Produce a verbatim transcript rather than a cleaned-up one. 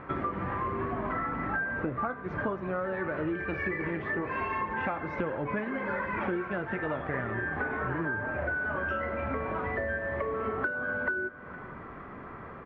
So the park is closing earlier, but at least the souvenir store shop is still open. So he's gonna take a look around. Ooh.